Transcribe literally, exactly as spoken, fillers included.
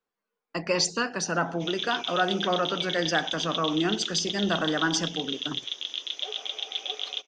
Aquesta, que serà pública, haurà d'incloure tots aquells actes o reunions que siguen de rellevància pública.